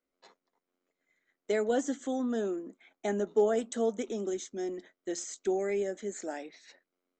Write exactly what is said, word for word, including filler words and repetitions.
There was a full moon, and the boy told the Englishman the story of his life.